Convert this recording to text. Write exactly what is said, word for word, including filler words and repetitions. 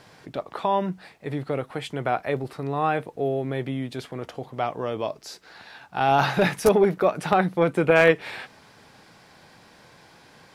dot com if you've got a question about Ableton Live, or maybe you just want to talk about robots. Uh, that's all we've got time for today.